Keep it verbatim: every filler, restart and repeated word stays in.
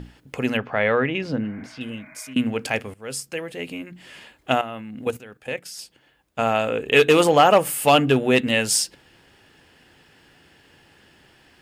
putting their priorities and seeing, seeing what type of risks they were taking um, with their picks. Uh, it, it was a lot of fun to witness